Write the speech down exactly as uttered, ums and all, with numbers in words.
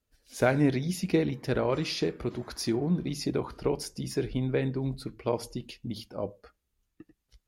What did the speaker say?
Seine riesige literarische Produktion riss jedoch trotz dieser Hinwendung zur Plastik nicht ab.